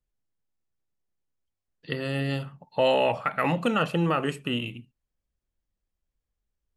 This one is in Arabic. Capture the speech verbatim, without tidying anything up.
إيه، اه ممكن عشان ما عادوش بي